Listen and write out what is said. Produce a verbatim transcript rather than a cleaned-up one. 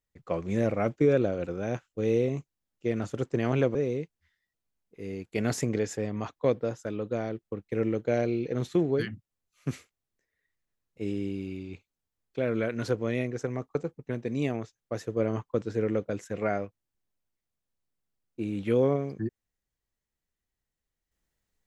Comida rápida, la verdad fue que nosotros teníamos la idea de eh, que no se ingresen mascotas al local, porque era un local, era un Subway, Sí. y claro, la- no se podían ingresar mascotas porque no teníamos espacio para mascotas, era un local cerrado. Y yo, Sí.